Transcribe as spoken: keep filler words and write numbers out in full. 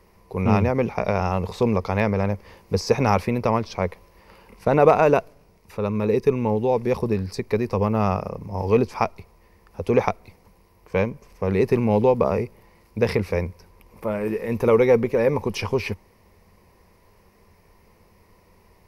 كنا م. هنعمل هنخصم لك هنعمل هنعمل بس احنا عارفين انت ما عملتش حاجه. فانا بقى لا، فلما لقيت الموضوع بياخد السكه دي، طب انا ما هو غلط في حقي، هاتولي حقي، فاهم؟ فلقيت الموضوع بقى ايه داخل في عند. فانت لو رجع بيك الايام ما كنتش هخش